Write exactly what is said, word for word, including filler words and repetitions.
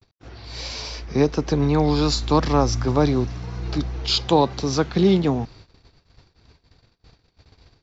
Это ты мне уже сто раз говорил. Ты что-то заклинил.